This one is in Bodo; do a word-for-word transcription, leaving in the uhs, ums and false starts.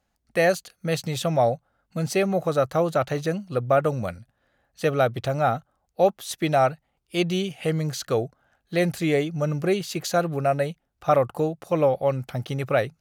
टेस्ट मैचनि समाव मोनसे मख'जाथाव जाथायजों लोब्बा दंमोन, जेब्ला बिथाङा अफ-स्पिनार एडी हेमिंग्सखौ लेनथ्रियै मोनब्रै सिक्सार बुनानै भारतखौ फल'-अन थांखिनिफ्राय